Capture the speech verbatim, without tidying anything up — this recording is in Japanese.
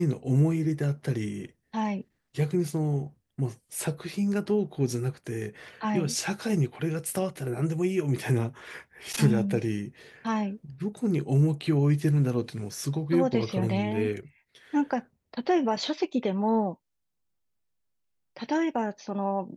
への思い入れであったり、はい。逆にその、もう作品がどうこうじゃなくて、要ははい。社会にこれが伝わったら何でもいいよみたいな人であったうん。り、はい。どこに重きを置いてるんだろうっていうのもすごくよそうですくわかるんよね。で、なんか、例えば書籍でも、例えばその